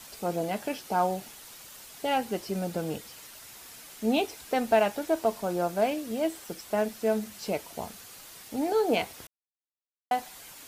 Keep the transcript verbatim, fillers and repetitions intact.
tworzenia kryształów. Teraz lecimy do miedzi. Miedź w temperaturze pokojowej jest substancją ciekłą. No nie.